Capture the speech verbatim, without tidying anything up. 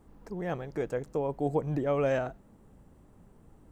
ทุกอย่างมันเกิดจากตัวกูคนเดียวเลยอะ